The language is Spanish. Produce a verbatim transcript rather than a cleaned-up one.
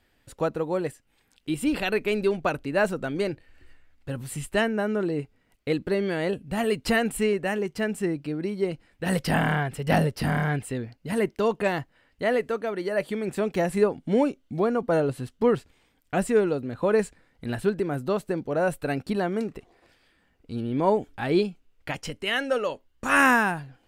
los cuatro goles. Y sí, Harry Kane dio un partidazo también. Pero pues si están dándole el premio a él, dale chance, dale chance de que brille. Dale chance, dale chance. Ya le toca, ya le toca brillar a Heung-min Son, que ha sido muy bueno para los Spurs. Ha sido de los mejores en las últimas dos temporadas tranquilamente. Y mi Mo ahí cacheteándolo. ¡Pah!